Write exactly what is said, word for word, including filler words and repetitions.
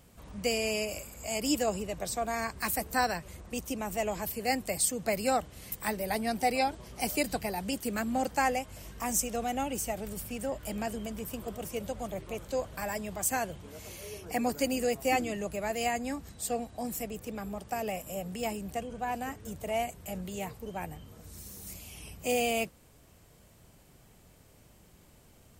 de heridos y de personas afectadas, víctimas de los accidentes, superior al del año anterior, es cierto que las víctimas mortales han sido menores y se ha reducido en más de un veinticinco por ciento con respecto al año pasado. Hemos tenido este año, en lo que va de año, son once víctimas mortales en vías interurbanas y tres en vías urbanas. Eh,